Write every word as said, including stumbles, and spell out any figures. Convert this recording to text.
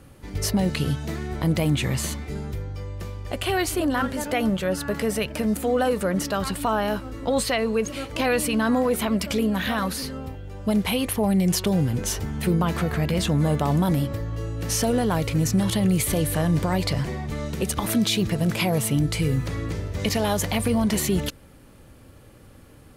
smoky and dangerous. A kerosene lamp is dangerous because it can fall over and start a fire. Also, with kerosene, I'm always having to clean the house. When paid for in instalments, through microcredit or mobile money, solar lighting is not only safer and brighter, it's often cheaper than kerosene too. It allows everyone to see